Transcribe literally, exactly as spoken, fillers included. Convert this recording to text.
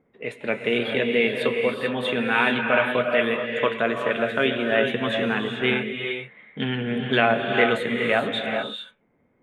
Estrategias de soporte emocional y para fortale- fortalecer las habilidades emocionales de, mm, la, de los empleados.